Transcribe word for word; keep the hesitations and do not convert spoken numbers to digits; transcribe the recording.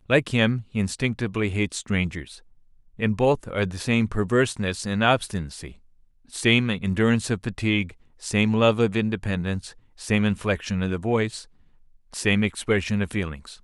Like him, he instinctively hates strangers. In both are the same perverseness and obstinacy, same endurance of fatigue, same love of independence, same inflection of the voice, same expression of feelings.